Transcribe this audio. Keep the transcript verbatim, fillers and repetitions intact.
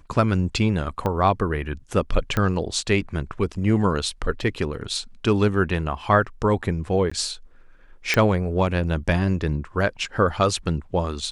Clementina corroborated the paternal statement with numerous particulars, delivered in a heartbroken voice, showing what an abandoned wretch her husband was,